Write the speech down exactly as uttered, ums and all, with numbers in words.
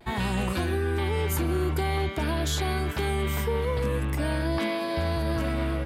宽容足够把伤痕覆盖。